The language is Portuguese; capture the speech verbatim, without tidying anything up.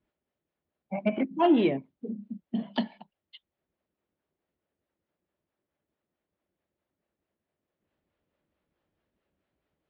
Sempre saía.